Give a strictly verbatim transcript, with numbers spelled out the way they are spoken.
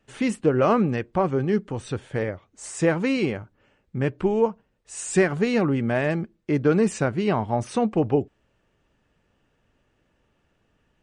Le Fils de l'homme n'est pas venu pour se faire servir, mais pour servir lui-même et donner sa vie en rançon pour beaucoup.